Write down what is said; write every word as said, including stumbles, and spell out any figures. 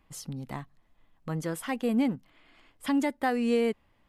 습니다. 먼저 사계는 상자 따위에